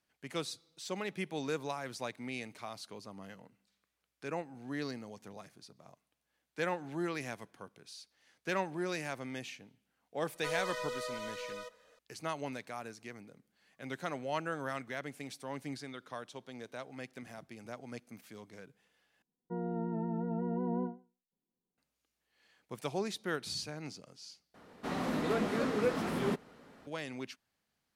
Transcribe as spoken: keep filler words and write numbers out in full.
Because so many people live lives like me in Costco's on my own. They don't really know what their life is about. They don't really have a purpose. They don't really have a mission. Or if they have a purpose and a mission, it's not one that God has given them. And they're kind of wandering around, grabbing things, throwing things in their carts, hoping that that will make them happy and that will make them feel good. But if the Holy Spirit sends us, a way in which